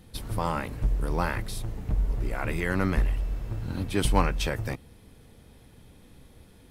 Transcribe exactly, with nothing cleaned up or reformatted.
It's fine. Relax. We'll be out of here in a minute. I just want to check things.